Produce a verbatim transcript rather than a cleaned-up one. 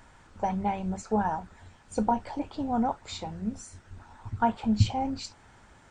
their name as well. So by clicking on options, I can change